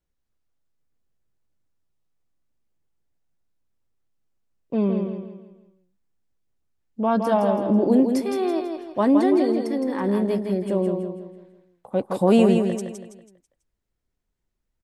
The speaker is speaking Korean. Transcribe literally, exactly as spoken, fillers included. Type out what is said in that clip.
음, 맞아. 뭐 은퇴, 완전히 은퇴는 아닌데 그냥 좀 거의, 거의 은퇴.